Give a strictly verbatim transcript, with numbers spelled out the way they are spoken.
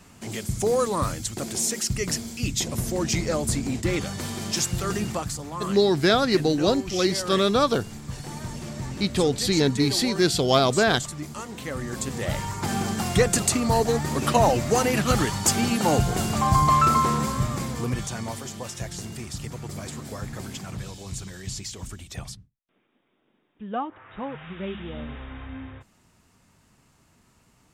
And get four lines with up to six gigs each of four G L T E data. Just thirty bucks a line. More valuable no one place sharing. than another. He told C N B C this a while back. To the Un-carrier today. Get to T-Mobile or call one eight hundred T Mobile. Limited time offers plus taxes and fees. Capable device required. Coverage not available in some areas. See store for details. Blog Talk Radio.